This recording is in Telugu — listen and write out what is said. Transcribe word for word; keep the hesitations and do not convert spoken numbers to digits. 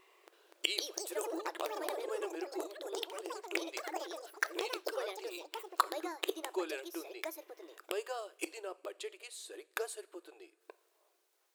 ఈ అద్భుతమైన మెరుపు పైగా ఇది నా బడ్జెట్ కి సరిగ్గా సరిపోతుంది.